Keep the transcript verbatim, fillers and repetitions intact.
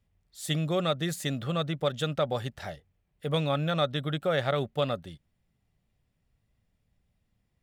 ଶିଙ୍ଗୋ ନଦୀ ସିନ୍ଧୁ ନଦୀ ପର୍ଯ୍ୟନ୍ତ ବହିଥାଏ ଏବଂ ଅନ୍ୟ ନଦୀଗୁଡ଼ିକ ଏହାର ଉପନଦୀ ।